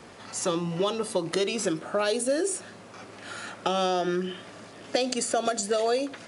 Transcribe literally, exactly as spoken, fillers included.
some wonderful goodies and prizes. Um, thank you so much, Zoe.